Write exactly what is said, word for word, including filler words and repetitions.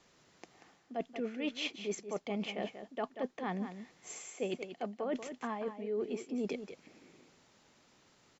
But to reach this potential, Doctor Tan said a bird's eye view is needed.